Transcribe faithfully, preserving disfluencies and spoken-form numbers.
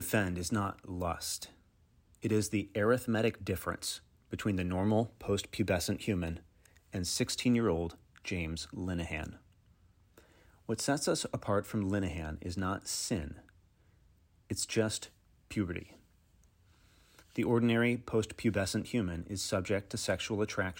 defend is not lust. It is the arithmetic difference between the normal post-pubescent human and sixteen-year-old James Linehan. What sets us apart from Linehan is not sin. It's just puberty. The ordinary post-pubescent human is subject to sexual attraction